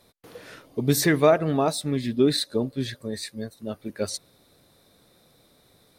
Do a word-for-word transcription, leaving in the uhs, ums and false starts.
Observar um máximo de dois campos de conhecimento na aplicação.